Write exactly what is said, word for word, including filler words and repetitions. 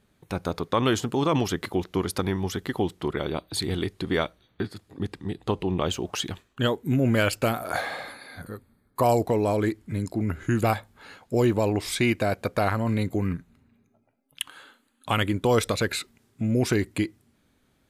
tätä, tota, no jos nyt puhutaan musiikkikulttuurista, niin musiikkikulttuuria ja siihen liittyviä mit, mit, totunnaisuuksia. Joo, mun mielestä Kaukolla oli niin kuin hyvä oivallus siitä, että tämähän on niin kuin ainakin toistaiseksi musiikki